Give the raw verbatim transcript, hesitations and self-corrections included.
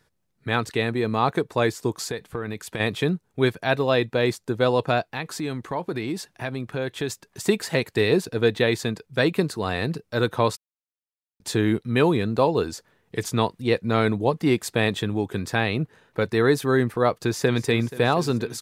Mount Gambier Marketplace looks set for an expansion, with Adelaide-based developer Axiom Properties having purchased six hectares of adjacent vacant land at a cost of two million dollars. It's not yet known what the expansion will contain, but there is room for up to seventeen thousand